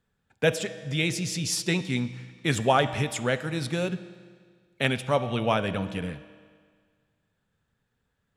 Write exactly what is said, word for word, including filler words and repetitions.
That's just, the A C C stinking is why Pitt's record is good, and it's probably why they don't get in.